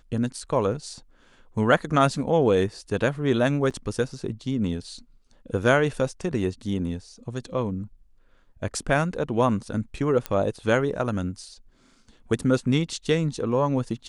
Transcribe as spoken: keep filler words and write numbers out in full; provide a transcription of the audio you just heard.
in its scholars, who, recognizing always that every language possesses a genius, a very fastidious genius of its own, expand at once and purify its very elements, which must needs change along with each